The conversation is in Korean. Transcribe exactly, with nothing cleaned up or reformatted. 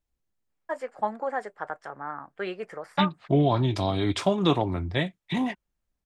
사직 권고사직 받았잖아. 너 얘기 들었어? 오, 아니, 나 얘기 처음 들었는데?